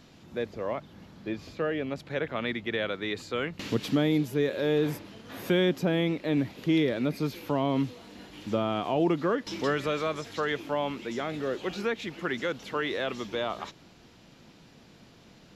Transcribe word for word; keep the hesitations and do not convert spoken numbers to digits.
That's all right. There's three in this paddock. I need to get out of there soon. Which means there is thirteen in here. And this is from the older group. Whereas those other three are from the young group, which is actually pretty good. Three out of about